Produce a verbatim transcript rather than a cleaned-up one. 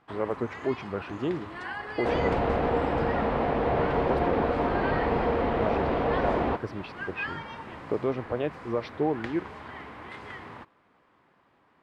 Зарабатывать очень большие деньги. Очень большие. Просто космически большие. Кто должен понять, за что мир